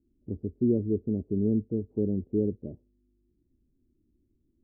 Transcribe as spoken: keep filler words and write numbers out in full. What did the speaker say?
profecías de su nacimiento fueron ciertas.